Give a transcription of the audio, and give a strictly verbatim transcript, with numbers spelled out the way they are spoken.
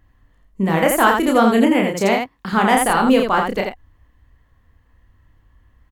நட சாத்திடுவாங்கன்னு நினைச்சேன், ஆனா சாமிய பாத்துட்டேன்.